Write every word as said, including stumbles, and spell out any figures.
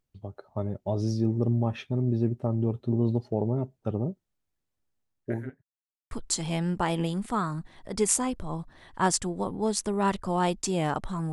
Bak hani Aziz Yıldırım Başkanım bize bir tane dört yıldızlı forma yaptırdı. Put to him by Lin Fang, a disciple, as to what was the radical idea upon